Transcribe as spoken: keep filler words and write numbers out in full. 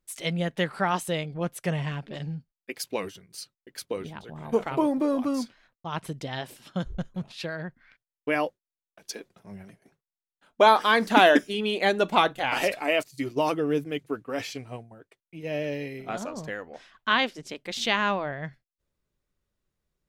and yet they're crossing. What's going to happen? Explosions. Explosions. Yeah, well, are boom, boom, boom. Lots of death. I'm sure. Well, that's it. I don't got anything. Well, I'm tired. Amy, end the podcast. I, I have to do logarithmic regression homework. Yay. That oh. sounds terrible. I have to take a shower.